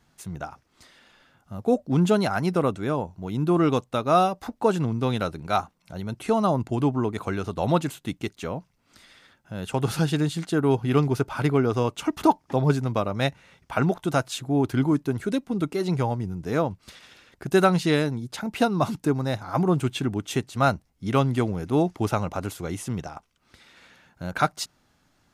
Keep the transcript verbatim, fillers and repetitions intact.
있습니다. 꼭 운전이 아니더라도요. 뭐 인도를 걷다가 푹 꺼진 운동이라든가 아니면 튀어나온 보도블록에 걸려서 넘어질 수도 있겠죠. 저도 사실은 실제로 이런 곳에 발이 걸려서 철푸덕 넘어지는 바람에 발목도 다치고 들고 있던 휴대폰도 깨진 경험이 있는데요. 그때 당시엔 이 창피한 마음 때문에 아무런 조치를 못 취했지만 이런 경우에도 보상을 받을 수가 있습니다. 각